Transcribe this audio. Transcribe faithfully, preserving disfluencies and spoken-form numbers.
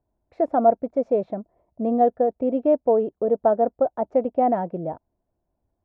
അപേക്ഷ സമർപ്പിച്ച ശേഷം നിങ്ങൾക്ക് തിരികെ പോയി ഒരു പകർപ്പ് അച്ചടിക്കാനാകില്ല.